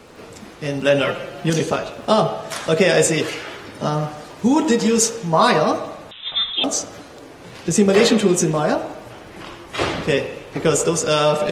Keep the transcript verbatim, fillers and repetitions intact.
in Blender Unified. Ah, okay, I see. Uh, who did use Maya? The simulation tools in Maya? Okay, because those are